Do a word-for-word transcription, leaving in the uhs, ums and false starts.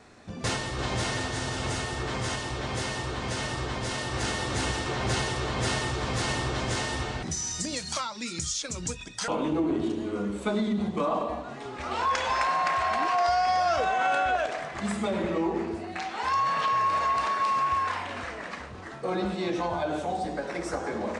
Alors, les nommés, euh, Fali Bouba, Ismaël Lo, Olivier Jean Alphonse et Patrick Sarpellois.